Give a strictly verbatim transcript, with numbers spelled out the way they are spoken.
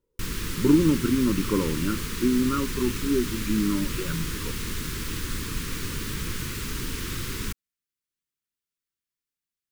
Bruno primo di Colonia e un altro suo cugino e amico.